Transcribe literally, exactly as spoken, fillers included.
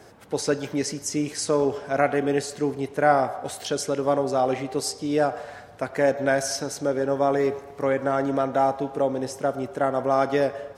V posledních měsících jsou Rady ministrů vnitra ostře sledovanou záležitostí a také dnes jsme věnovali projednání mandátu pro ministra vnitra na vládě